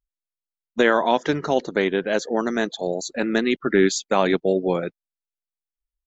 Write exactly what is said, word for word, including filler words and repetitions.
They are often cultivated as ornamentals and many produce valuable wood.